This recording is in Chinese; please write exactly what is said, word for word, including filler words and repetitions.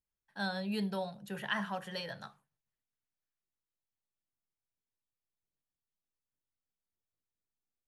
嗯，运动就是爱好之类的呢？